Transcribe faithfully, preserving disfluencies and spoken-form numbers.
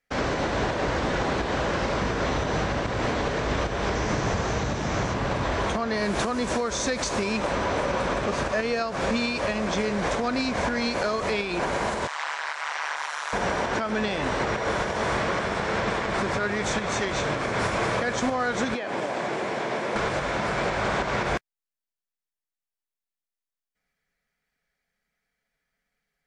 And twenty-four sixty with A L P engine twenty-three oh eight coming in to thirtieth Street Station. Catch more as we get more.